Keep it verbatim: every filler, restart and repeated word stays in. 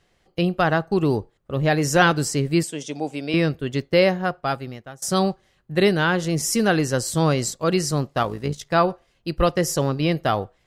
em Paracuru. Foram realizados serviços de movimento de terra, pavimentação, drenagem, sinalizações horizontal e vertical e proteção ambiental.